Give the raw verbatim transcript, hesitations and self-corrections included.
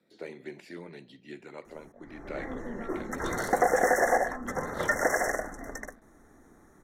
Questa invenzione gli diede la tranquillità economica necessaria per la propria persona.